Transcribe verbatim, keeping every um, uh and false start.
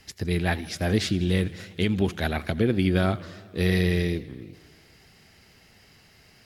La lista de Schindler, En busca del arca perdida, eh,